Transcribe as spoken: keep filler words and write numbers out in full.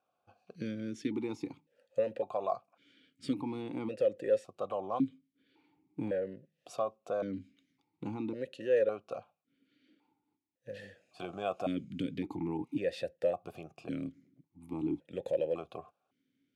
eh, C B D C. Har den på att kolla. Som kommer eventuellt ersätta dollarn. Eh, så att eh, det händer mycket grejer där ute. Eh, så du menar att det, det kommer att ersätta befintliga valut. lokala valutor?